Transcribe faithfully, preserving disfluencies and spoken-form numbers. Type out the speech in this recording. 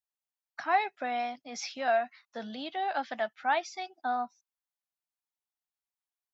Kyrebrain is here the leader of an uprising of